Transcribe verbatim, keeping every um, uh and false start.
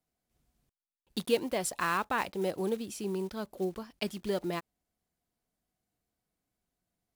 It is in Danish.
Igennem deres arbejde med at undervise i mindre grupper er de blevet opmærksomme